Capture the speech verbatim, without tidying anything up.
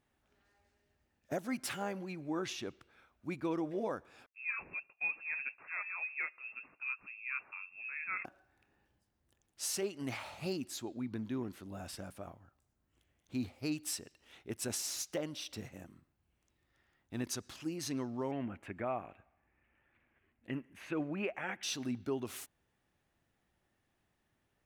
Every time we worship, we go to war. Satan hates what we've been doing for the last half hour. He hates it. It's a stench to him. And it's a pleasing aroma to God. And so we actually build a